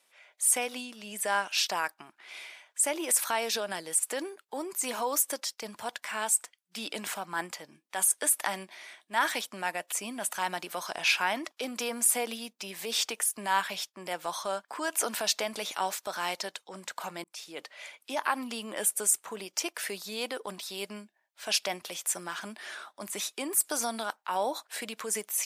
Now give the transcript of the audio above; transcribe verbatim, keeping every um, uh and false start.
Sally Lisa Starken. Sally ist freie Journalistin und sie hostet den Podcast Die Informantin. Das ist ein Nachrichtenmagazin, das dreimal die Woche erscheint, in dem Sally die wichtigsten Nachrichten der Woche kurz und verständlich aufbereitet und kommentiert. Ihr Anliegen ist es, Politik für jede und jeden verständlich zu machen und sich insbesondere auch für die Position